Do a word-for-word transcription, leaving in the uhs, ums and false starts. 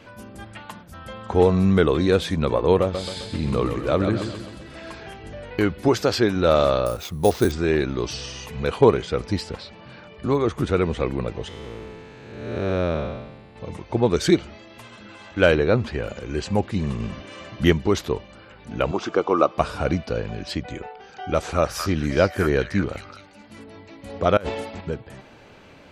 con melodías innovadoras, inolvidables, eh, puestas en las voces de los mejores artistas. Luego escucharemos alguna cosa. ¿Cómo decir? La elegancia, el smoking bien puesto, la música con la pajarita en el sitio, la facilidad creativa. Para